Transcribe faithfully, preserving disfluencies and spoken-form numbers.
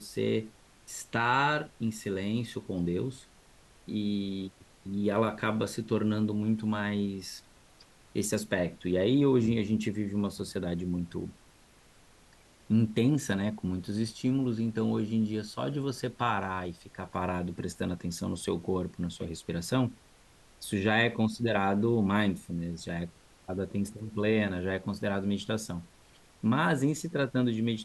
você estar em silêncio com Deus e, e ela acaba se tornando muito mais esse aspecto. E aí hoje a gente vive uma sociedade muito intensa, né, com muitos estímulos, então hoje em dia só de você parar e ficar parado prestando atenção no seu corpo, na sua respiração, isso já é considerado mindfulness, já é considerado atenção plena, já é considerado meditação. Mas em se tratando de meditação,